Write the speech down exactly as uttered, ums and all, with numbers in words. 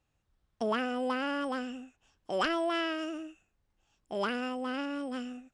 La la la, la la, la la la.